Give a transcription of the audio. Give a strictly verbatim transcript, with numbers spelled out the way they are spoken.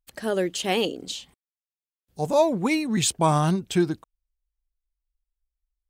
color change? Although we respond to the